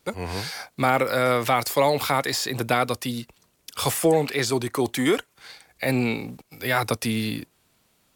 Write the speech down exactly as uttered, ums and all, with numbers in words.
Uh-huh. Maar uh, waar het vooral om gaat is inderdaad dat die gevormd is door die cultuur. En ja, dat die